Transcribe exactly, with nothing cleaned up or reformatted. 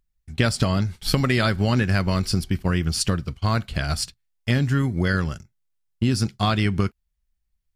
guest on, somebody I've wanted to have on since before I even started the podcast, Andrew Wehrlen. He is an audiobook